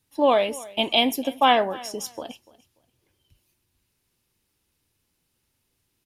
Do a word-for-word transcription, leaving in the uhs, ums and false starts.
Flores and ends with a fireworks display.